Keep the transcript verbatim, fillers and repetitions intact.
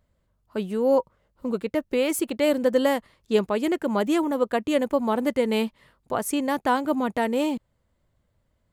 ஐயோ, உங்ககிட்ட பேசிக்கிட்டே இருந்ததுல என் பையனுக்கு மதிய உணவு கட்டி அனுப்ப மறந்துட்டேனே, பசின்னா தாங்க மாட்டானே.